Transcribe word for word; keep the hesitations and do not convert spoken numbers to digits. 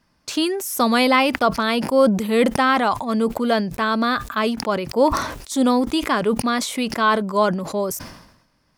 ठिन समयलाई तपाईँको दृढता र अनुकूलनतामा आइपरेको चुनौतीका रूपमा स्वीकार गर्नुहोस्।